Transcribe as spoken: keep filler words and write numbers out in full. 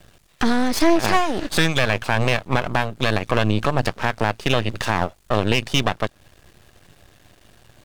อ่าใช่ใช่ซึ่งหลายๆครั้งเนี่ยบางหลายๆกรณีก็มาจากภาครัฐที่เราเห็นข่าวเออเลขที่บัตร